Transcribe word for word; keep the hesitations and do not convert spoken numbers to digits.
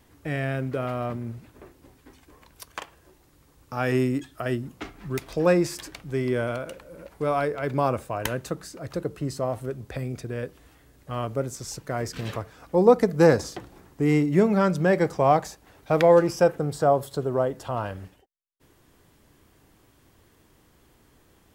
and um, I, I replaced the, uh, well, I, I modified it. I took, I took a piece off of it and painted it, uh, but it's a Skyscan clock. Well, look at this. The Junghans mega clocks have already set themselves to the right time.